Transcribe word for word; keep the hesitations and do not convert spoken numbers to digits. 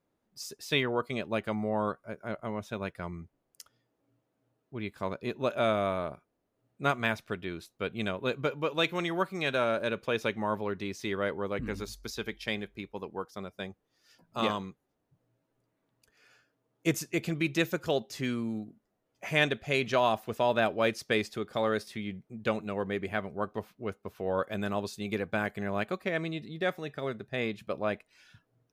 say you're working at like a more, I, I want to say like, um, what do you call it? It, uh, not mass produced, but you know, but, but like when you're working at a, at a place like Marvel or D C, right. Where like mm-hmm. there's a specific chain of people that works on a thing. Um, yeah. It's, it can be difficult to hand a page off with all that white space to a colorist who you don't know or maybe haven't worked bef- with before, and then all of a sudden you get it back and you're like, okay, I mean, you, you definitely colored the page, but like,